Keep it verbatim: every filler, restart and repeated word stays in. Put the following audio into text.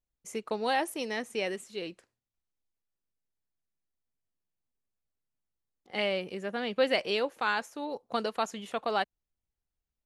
Se como é assim, né? Se é desse jeito. É, exatamente. Pois é, eu faço, quando eu faço de chocolate.